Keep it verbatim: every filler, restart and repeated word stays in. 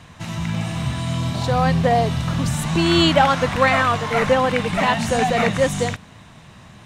Showing the speed on the ground and the ability to catch those at a distance.